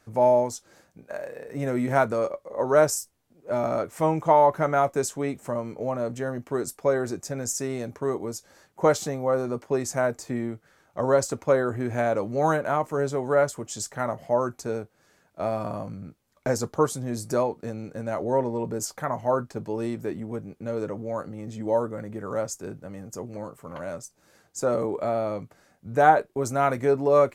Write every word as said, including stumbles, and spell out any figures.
Vols. Uh, you know, you had the arrest uh, phone call come out this week from one of Jeremy Pruitt's players at Tennessee, and Pruitt was questioning whether the police had to arrest a player who had a warrant out for his arrest, which is kind of hard to, um, as a person who's dealt in, in that world a little bit, it's kind of hard to believe that you wouldn't know that a warrant means you are going to get arrested. I mean, it's a warrant for an arrest. So um, that was not a good look.